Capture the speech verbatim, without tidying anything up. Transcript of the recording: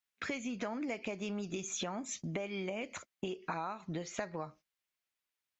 Président de l'Académie des sciences, belles-lettres et arts de Savoie.